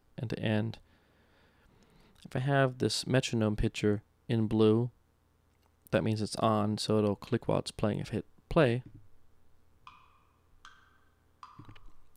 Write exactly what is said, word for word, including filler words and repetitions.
at the end. If I have this metronome picture in blue, that means it's on, so it'll click while it's playing. If I hit play,